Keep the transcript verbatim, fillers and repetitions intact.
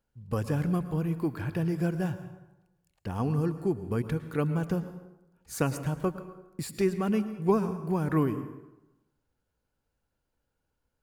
बजारमा परेको घाटाले गर्दा टाउन हलको बैठक क्रममा त संस्थापक स्टेजमा नै ग्वाँ ग्वाँ रोए।